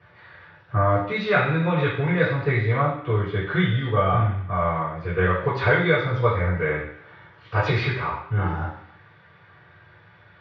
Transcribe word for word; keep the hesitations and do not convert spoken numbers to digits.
아, 뛰지 않는 건 이제 본인의 선택이지만 또 이제 그 이유가 음. 아, 이제 내가 곧 자유계약 선수가 되는데 다치기 싫다. 음. 아.